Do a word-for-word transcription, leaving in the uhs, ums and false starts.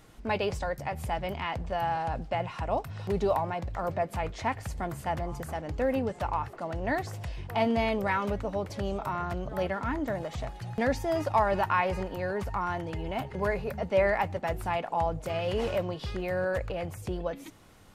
My day starts at seven at the bed huddle. We do all my our bedside checks from seven to seven thirty with the off-going nurse, and then round with the whole team um, later on during the shift. Nurses are the eyes and ears on the unit. We're there at the bedside all day, and we hear and see what's